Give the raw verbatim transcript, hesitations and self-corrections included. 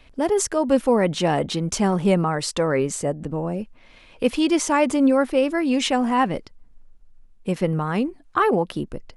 "Let us go before a judge and tell him our stories," said the boy. "If he decides in your favor, you shall have it. If in mine, I will keep it."